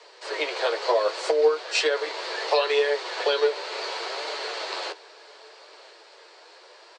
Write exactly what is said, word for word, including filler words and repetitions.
for any kind of car. Ford, Chevy, Pontiac, Plymouth.